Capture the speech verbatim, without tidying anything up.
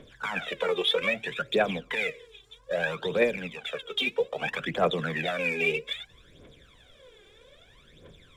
anzi paradossalmente sappiamo che eh, governi di un certo tipo, come è capitato negli anni